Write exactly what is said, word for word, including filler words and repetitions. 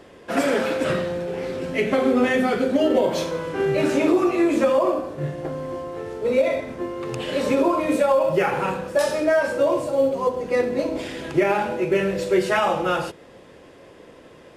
Ik pak hem dan even uit de koelbox. Is Jeroen uw zoon? Meneer? Is Jeroen uw zoon? Ja. Staat u naast ons op de camping? Ja, ik ben speciaal naast